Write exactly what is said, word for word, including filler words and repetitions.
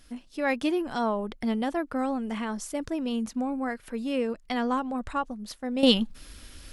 You are getting old, and another girl in the house simply means more work for you and a lot more problems for me.